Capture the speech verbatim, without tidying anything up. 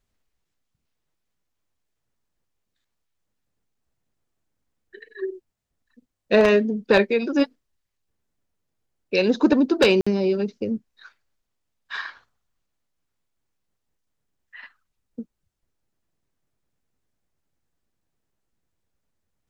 É, espero que ele não, seja- ele não escuta muito bem, né? Aí eu acho que.